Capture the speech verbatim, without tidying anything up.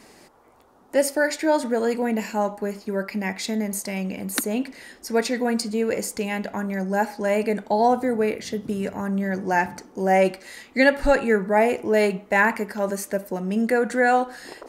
This first drill is really going to help with your connection and staying in sync. So what you're going to do is stand on your left leg, and all of your weight should be on your left leg. You're going to put your right leg back. I call this the flamingo drill.